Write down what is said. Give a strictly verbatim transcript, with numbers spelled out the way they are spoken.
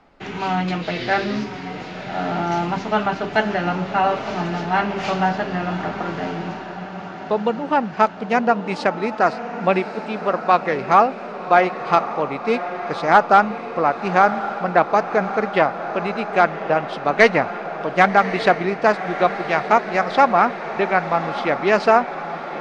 Menyampaikan masukan-masukan uh, dalam hal pengembangan pembahasan dalam Raperda ini. Pemenuhan hak penyandang disabilitas meliputi berbagai hal, baik hak politik, kesehatan, pelatihan, mendapatkan kerja, pendidikan, dan sebagainya. Penyandang disabilitas juga punya hak yang sama dengan manusia biasa,